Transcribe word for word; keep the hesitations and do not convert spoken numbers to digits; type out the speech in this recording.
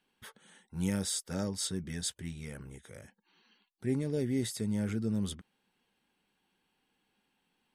не остался без преемника. Приняла весть о неожиданном сборе